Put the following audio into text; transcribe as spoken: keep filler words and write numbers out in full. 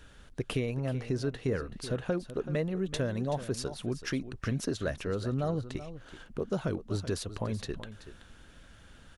The king and his adherents had hoped that many returning officers would treat the prince's letter as a nullity, but the hope was disappointed.